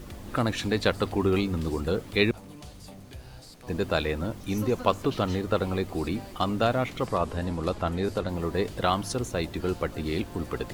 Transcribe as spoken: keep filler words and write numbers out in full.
കണക്ഷൻ്റെ ചട്ടക്കൂടുകളിൽ നിന്നുകൊണ്ട് എഴുപതിൻ്റെ തലേന്ന് ഇന്ത്യ പത്തു തണ്ണീർത്തടങ്ങളെ കൂടി അന്താരാഷ്ട്ര പ്രാധാന്യമുള്ള തണ്ണീർത്തടങ്ങളുടെ റാംസർ സൈറ്റുകൾ പട്ടികയിൽ ഉൾപ്പെടുത്തി.